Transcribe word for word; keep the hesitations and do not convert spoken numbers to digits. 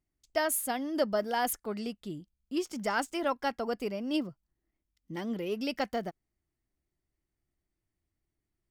ಇಷ್ಟಾ ಸಣ್ದ್ ಬದಲಾಸ್ಕೊಡ್ಲಿಕ್ಕಿ ಇಷ್ಟ್ ಜಾಸ್ತಿ ರೊಕ್ಕಾ ತೊಗೊತಿರೇನ್ ನೀವ್? ನಂಗ್ ರೇಗ್ಲಿಕತ್ತದ.